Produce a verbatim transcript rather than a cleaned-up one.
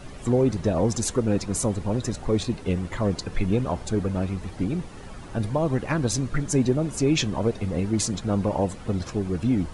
Floyd Dell's discriminating assault upon it is quoted in Current Opinion, October nineteen fifteen, and Margaret Anderson prints a denunciation of it in a recent number of The Little Review.